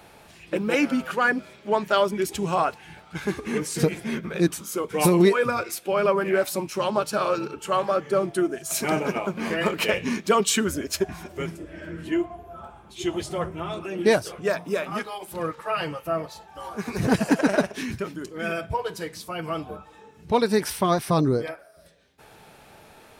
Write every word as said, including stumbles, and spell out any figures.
And maybe Crime one thousand is too hard. so, it's, so, so we, spoiler, spoiler, when you have some trauma, ta- trauma, don't do this. No, no, no. Okay, okay. okay. Don't choose it. But you, should we start now? Then yes. Start. Yeah, yeah. I'll you go for Crime one thousand. No. Don't do it. Uh, Politics five hundred. Politics five hundred. Yeah.